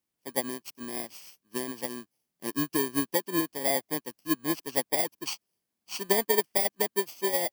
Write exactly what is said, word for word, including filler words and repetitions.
da nas zonas interview, tanto no teléfono quanto aqui, buscas atéticas, se dando pelo fato da pessoa